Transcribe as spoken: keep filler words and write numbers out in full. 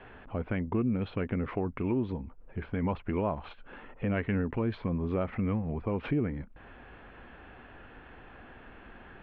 I thank goodness I can afford to lose them, if they must be lost, and I can replace them this afternoon without feeling it.